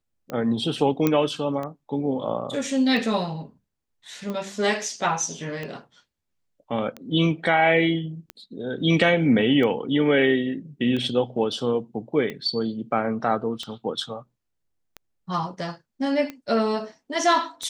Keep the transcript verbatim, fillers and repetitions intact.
呃，你是说公交车吗？公共呃就是那种什么 Flex Bus 之类的。呃，应该呃应该没有，因为比利时的火车不贵，所以一般大家都乘火车。好的，那那呃，那像